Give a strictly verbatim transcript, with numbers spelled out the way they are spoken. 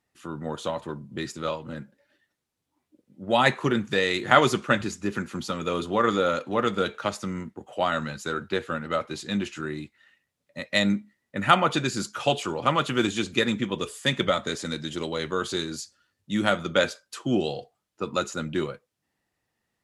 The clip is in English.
for more software-based development. Why couldn't they? How is Apprentice different from some of those? What are the what are the custom requirements that are different about this industry? And and how much of this is cultural? How much of it is just getting people to think about this in a digital way versus you have the best tool that lets them do it?